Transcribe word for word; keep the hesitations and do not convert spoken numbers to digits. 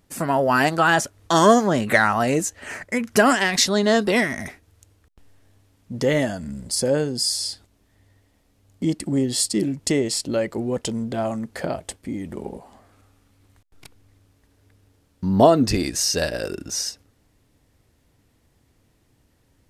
from a wine glass only, girlies. Or don't actually know beer. Dan says, it will still taste like a rotten down cat, pedo. Monty says,